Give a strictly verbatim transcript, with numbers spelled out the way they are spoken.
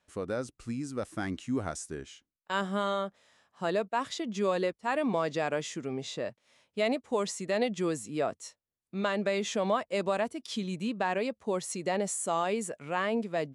استفاده از پلیز و thank you هستش. آها، حالا بخش جالبتر ماجرا شروع میشه. یعنی پرسیدن جزئیات. منبع شما عبارت کلیدی برای پرسیدن سایز، رنگ و